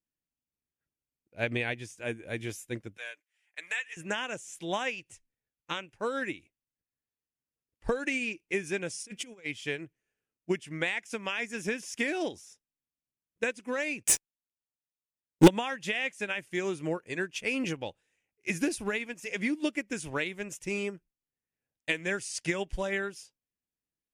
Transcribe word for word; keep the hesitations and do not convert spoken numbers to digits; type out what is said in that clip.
I mean, I just, I, I just think that that, and that is not a slight on Purdy. Purdy is in a situation which maximizes his skills. That's great. Lamar Jackson, I feel, is more interchangeable. Is this Ravens? If you look at this Ravens team and their skill players,